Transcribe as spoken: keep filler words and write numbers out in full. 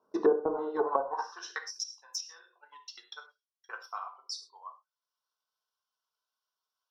die der Familie humanistisch-existenziell orientierte Verfahren zuordnen.